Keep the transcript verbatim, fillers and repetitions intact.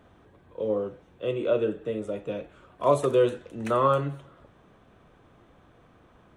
or any other things like that. Also, there's non